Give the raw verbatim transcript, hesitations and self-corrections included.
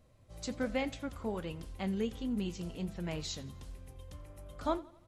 to prevent recording and leaking meeting information. Con